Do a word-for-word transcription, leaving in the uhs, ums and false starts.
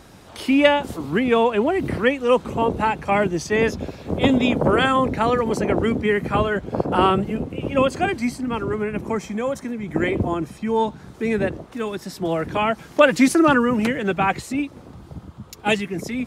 Kia Rio, and what a great little compact car this is, in the brown color, almost like a root beer color. Um, you, you know, it's got a decent amount of room in it. Of course, you know it's going to be great on fuel, being that, you know, it's a smaller car, but a decent amount of room here in the back seat. As you can see,